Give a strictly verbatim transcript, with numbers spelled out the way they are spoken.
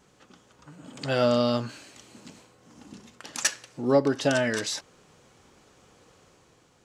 Uh, rubber tires.